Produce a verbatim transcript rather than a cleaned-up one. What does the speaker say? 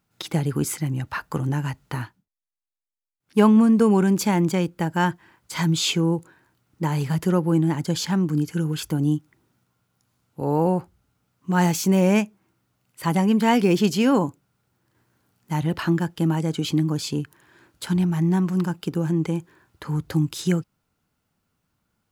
기다리고 있으라며 밖으로 나갔다. 영문도 모른 채 앉아있다가 잠시 후 나이가 들어 보이는 아저씨 한 분이 들어오시더니 오, 마야씨네. 사장님 잘 계시지요? 나를 반갑게 맞아주시는 것이 전에 만난 분 같기도 한데 도통 기억이